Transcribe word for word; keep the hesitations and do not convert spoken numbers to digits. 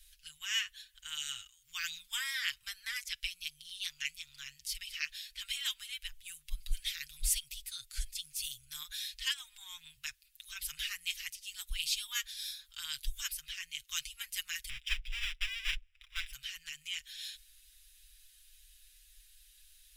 หรือว่าหวังว่ามันน่าจะเป็นอย่างนี้อย่างนั้นอย่างนั้นใช่ไหมคะทำให้เราไม่ได้แบบอยู่บนพื้นฐานของสิ่งที่เกิดขึ้นจริงๆเนาะถ้าเรามองแบบความสัมพันธ์เนี่ยค่ะจริงๆแล้วคุณเอเชื่อว่าทุกความสัมพันธ์เนี่ยก่อนที่มันจะมาถึงจุดที่ความสัมพันธ์นั้นเนี่ย